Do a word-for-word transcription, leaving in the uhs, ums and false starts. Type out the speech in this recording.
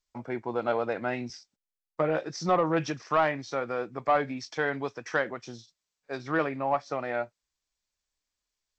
some people that know what that means. But it's not a rigid frame, so the, the bogies turn with the track, which is, is really nice on our